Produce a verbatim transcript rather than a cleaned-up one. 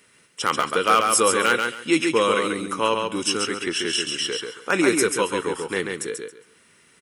چند وقت قبل ظاهراً یک بار این کابل دچار کشش میشه ولی اتفاقی رخ نمیده.